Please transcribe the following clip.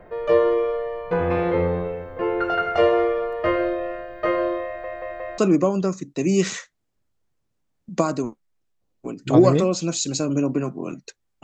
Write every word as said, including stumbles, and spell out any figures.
افضل ريباوندر في التاريخ بعد ويلت، هو اعتبر نفس المسافه بينه وبين ويلت.